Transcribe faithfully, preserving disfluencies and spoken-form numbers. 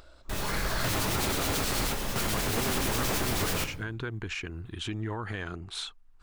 My whole wish and ambition is in your hands.